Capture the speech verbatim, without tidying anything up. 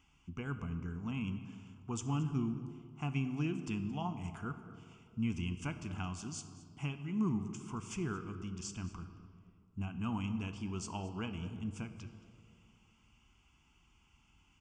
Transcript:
Bearbinder Lane was one who, having lived in Longacre, near the infected houses, had removed for fear of the distemper, not knowing that he was already infected.